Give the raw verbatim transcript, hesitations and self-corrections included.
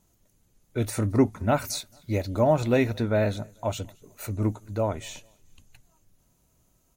It ferbrûk nachts heart gâns leger te wêze as it ferbrûk deis.